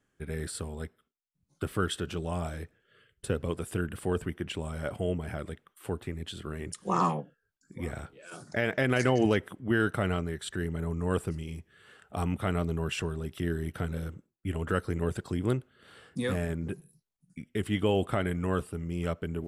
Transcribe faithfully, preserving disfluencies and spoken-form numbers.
today. So like the first of July to about the third to fourth week of July at home, I had like fourteen inches of rain. Wow. Yeah. yeah. And and I know like we're kind of on the extreme. I know north of me, I'm kind of on the North Shore, Lake Erie, kind of, you know, directly north of Cleveland. Yeah. And if you go kind of north of me up into